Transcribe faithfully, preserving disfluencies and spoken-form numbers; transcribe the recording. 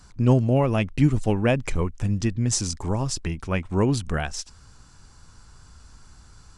no more like beautiful Redcoat than did Missus Grosbeak like Rosebreast.